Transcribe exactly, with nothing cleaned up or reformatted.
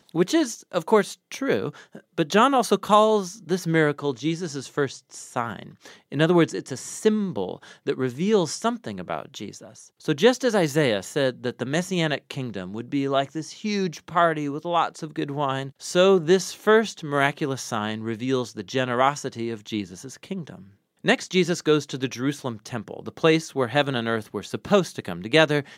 which is, of course, true. But John also calls this miracle Jesus' first sign. In other words, it's a symbol that reveals something about Jesus. So just as Isaiah said that the Messianic kingdom would be like this huge party with lots of good wine, so this first miraculous sign reveals the generosity of Jesus' kingdom. Next, Jesus goes to the Jerusalem temple, the place where heaven and earth were supposed to come together,